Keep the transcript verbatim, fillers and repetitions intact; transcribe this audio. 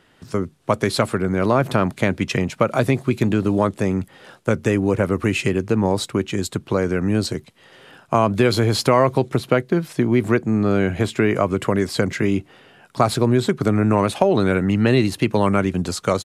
The, what they suffered in their lifetime can't be changed. But I think we can do the one thing that they would have appreciated the most, which is to play their music. Um, there's a historical perspective. We've written the history of the twentieth century classical music with an enormous hole in it. I mean, many of these people are not even discussed